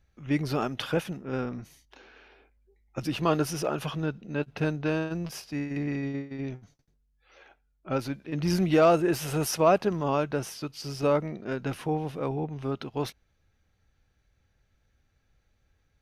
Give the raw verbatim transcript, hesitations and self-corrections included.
Wegen so einem Treffen, ähm also, ich meine, das ist einfach 'ne 'ne Tendenz, die also, in diesem Jahr ist es das zweite Mal, dass sozusagen, äh, der Vorwurf erhoben wird, Russ